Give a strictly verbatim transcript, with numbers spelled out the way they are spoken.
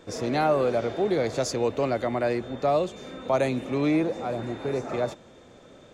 El Senado de la República, que ya se votó en la Cámara de Diputados, para incluir a las mujeres que hayan